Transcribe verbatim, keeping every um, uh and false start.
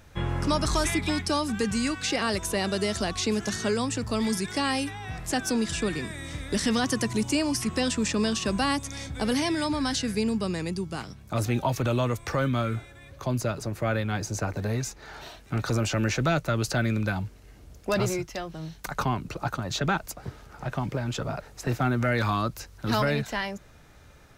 כמו בכל סיפור טוב, בדיוק כשאלכס היה בדרך להגשים את החלום של כל מוזיקאי, צצו מכשולים. לחברת התקליטים הוא סיפר שהוא שומר שבת, אבל הם לא ממש הבינו במה מדובר. I was being offered a lot of promo concerts on Friday nights and Saturdays, and because I'm shomer Shabbat, I was turning them down. What did you tell them? I can't, I can't, it's Shabbat. I can't play on Shabbat. So they found it very hard. It was How very... many times?